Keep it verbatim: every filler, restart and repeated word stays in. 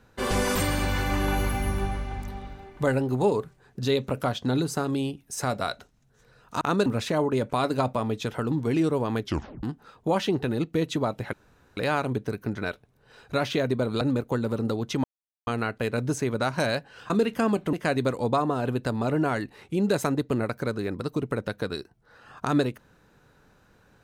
வழங்குவோர் ஜெயபிரகாஷ் நல்லுசாமி சாதாத். அமெரிக்க ரஷ்யாவுடைய பாதுகாப்பு அமைச்சர்களும் வெளியுறவு அமைச்சரும் வாஷிங்டனில் பேச்சுவார்த்தைகளை ஆரம்பித்திருக்கின்றனர். ரஷ்ய அதிபர் விளாடிமிர் மேற்கொள்ளவிருந்த உச்சி மாநாட்டை ரத்து செய்வதாக அமெரிக்கா மற்றும் அதிபர் ஒபாமா அறிவித்த மறுநாள் இந்த சந்திப்பு நடக்கிறது என்பது குறிப்பிடத்தக்கது. அமெரிக்க